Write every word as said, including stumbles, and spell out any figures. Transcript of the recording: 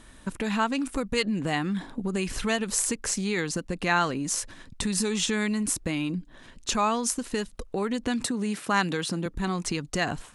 After having forbidden them, with a threat of six years at the galleys, to sojourn in Spain, Charles the Fifth ordered them to leave Flanders under penalty of death.